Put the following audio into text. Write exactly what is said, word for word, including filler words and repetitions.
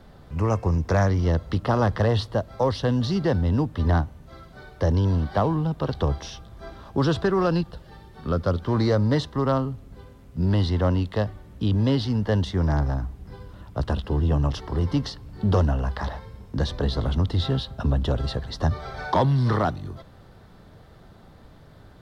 dur la contrària, picar la cresta o senzillament opinar, tenim taula per tots. Us espero a la nit, la tertúlia més plural, més irònica i més intencionada. La tertúlia on els polítics donen la cara. Després de les notícies, amb en Jordi Sacristán. Com Ràdio.